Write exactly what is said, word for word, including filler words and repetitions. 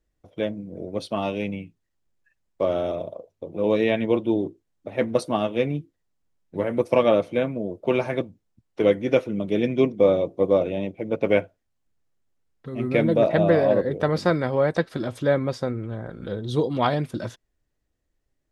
افلام وبسمع اغاني. ف اللي هو ايه يعني برضو بحب اسمع اغاني وبحب اتفرج على افلام، وكل حاجه بتبقى جديده في المجالين دول ب- ببقى يعني بحب اتابعها، طب ان بما كان انك بقى بتحب، عربي انت او اجنبي. مثلا هواياتك في الافلام مثلا ذوق معين في الافلام؟